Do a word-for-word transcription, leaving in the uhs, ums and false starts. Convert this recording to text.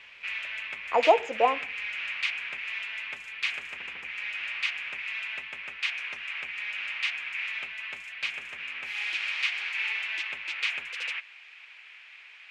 А я тебя.